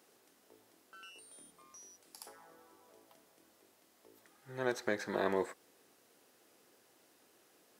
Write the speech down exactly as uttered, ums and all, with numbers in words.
Now let's make some ammo.